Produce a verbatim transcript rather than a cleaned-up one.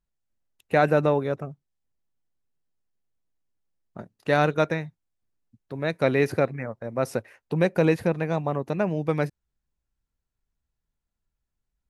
क्या ज्यादा हो गया था? हाँ, क्या हरकतें? तुम्हें कलेश करने होते हैं बस। तुम्हें कलेश करने का मन होता है ना, मुंह पे मैसेज।